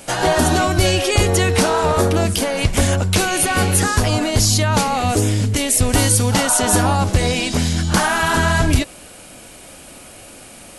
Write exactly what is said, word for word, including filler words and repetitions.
There's no need to complicate, cause our time is short. This, oh this, oh this is our fate.